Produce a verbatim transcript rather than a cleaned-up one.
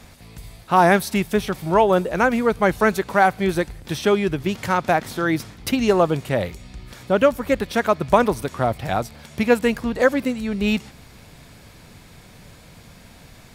Hi, I'm Steve Fisher from Roland, and I'm here with my friends at Craft Music to show you the V-Compact Series T D eleven K. Now don't forget to check out the bundles that Craft has, because they include everything that you need